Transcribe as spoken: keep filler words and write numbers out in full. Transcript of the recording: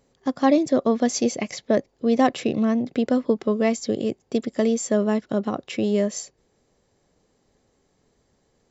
according to overseas experts without treatment people who progress to it typically survive about three years